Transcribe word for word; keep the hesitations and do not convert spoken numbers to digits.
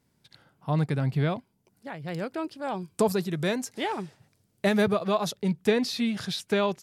Hanneke, dankjewel. Ja, jij ook dankjewel. Tof dat je er bent. Ja. En we hebben wel als intentie gesteld